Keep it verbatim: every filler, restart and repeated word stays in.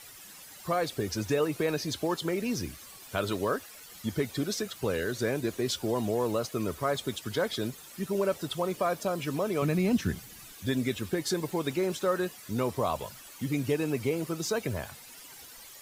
Prize Picks is daily fantasy sports made easy. How does it work? You pick two to six players, and if they score more or less than their Prize Picks projection, you can win up to twenty-five times your money on any entry. Didn't get your picks in before the game started? No problem. You can get in the game for the second half.